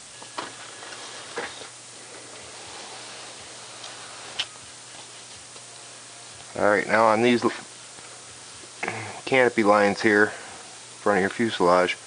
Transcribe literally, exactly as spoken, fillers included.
Alright, now on these canopy lines here in front of your fuselage,